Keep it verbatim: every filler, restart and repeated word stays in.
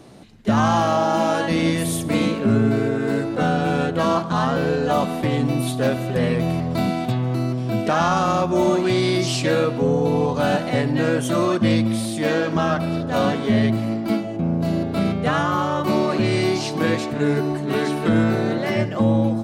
Da ist wie über der allerfinster Fleck, da wo ich geboren, enne so dicks gemacht der Jeck. Da wo ich mich glücklich fühlen, auch